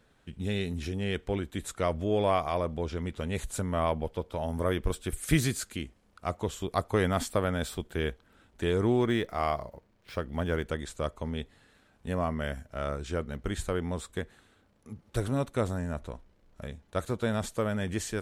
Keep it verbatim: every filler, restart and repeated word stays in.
nie, že nie je politická vôľa, alebo že my to nechceme, alebo toto. On vraví proste fyzicky, ako, sú, ako je nastavené sú tie, tie rúry a však Maďari takisto ako my nemáme uh, žiadne prístavy morské, tak sme odkázaní na to. Hej. Tak toto je nastavené desať